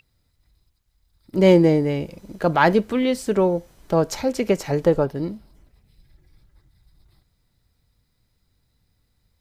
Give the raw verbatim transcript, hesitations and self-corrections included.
네네네. 그러니까 많이 불릴수록 더 찰지게 잘 되거든.